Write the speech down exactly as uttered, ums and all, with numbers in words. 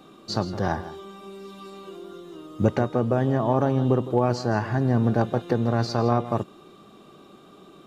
sabda, betapa banyak orang yang berpuasa hanya mendapatkan rasa lapar